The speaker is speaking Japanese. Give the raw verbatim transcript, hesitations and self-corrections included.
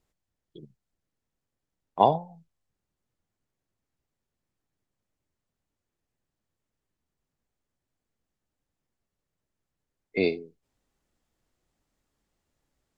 ああ、ええ、